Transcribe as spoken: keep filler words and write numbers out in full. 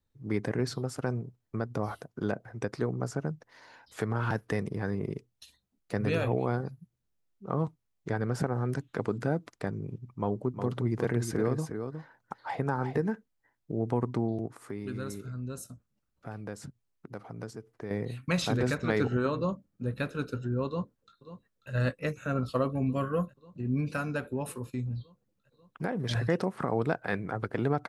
بيدرسوا مثلا مادة واحدة، لا انت تلاقيهم مثلا في معهد تاني يعني. كان اللي طبيعي. هو اه يعني مثلا عندك ابو الدهب كان موجود برضو موجود برضو يدرس بيدرس رياضة رياضة هنا حين. عندنا، وبرضو في بيدرس في هندسة. في هندسة. ده في هندسة آه، في ماشي، هندسة دكاترة مايو. الرياضة دكاترة الرياضة آه احنا بنخرجهم بره لأن أنت عندك وفرة فيهم. لا مش آه حكاية وفرة أو لأ، أنا بكلمك